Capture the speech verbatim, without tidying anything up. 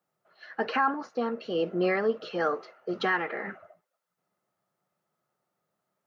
A camel stampede nearly killed the janitor.